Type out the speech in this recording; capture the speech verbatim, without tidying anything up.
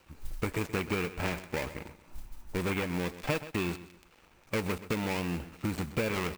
because they're good at pass blocking. Or they get more touches over someone who's a better